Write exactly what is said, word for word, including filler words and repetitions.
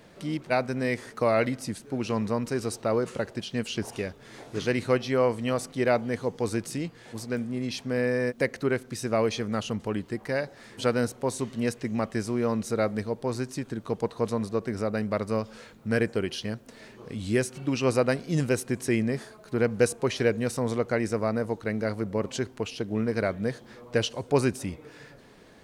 Radnych koalicji współrządzącej zostały praktycznie wszystkie. Jeżeli chodzi o wnioski radnych opozycji, uwzględniliśmy te, które wpisywały się w naszą politykę, w żaden sposób nie stygmatyzując radnych opozycji, tylko podchodząc do tych zadań bardzo merytorycznie. Jest dużo zadań inwestycyjnych, które bezpośrednio są zlokalizowane w okręgach wyborczych poszczególnych radnych, też opozycji.